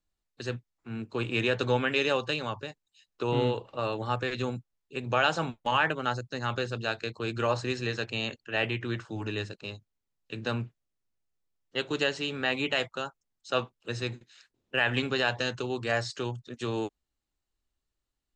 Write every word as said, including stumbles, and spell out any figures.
जैसे हम्म, कोई एरिया तो गवर्नमेंट एरिया होता ही है वहाँ पे, तो हम्म। अ, वहाँ पे जो एक बड़ा सा मार्ट बना सकते हैं, यहाँ पे सब जाके कोई ग्रोसरीज ले सकें, रेडी टू ईट फूड ले सकें एकदम, या कुछ ऐसी मैगी टाइप का। सब जैसे ट्रैवलिंग पे जाते हैं तो वो गैस स्टोव जो